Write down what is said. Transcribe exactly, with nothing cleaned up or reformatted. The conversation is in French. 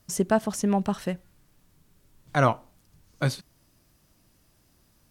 c'est pas forcément parfait. Alors,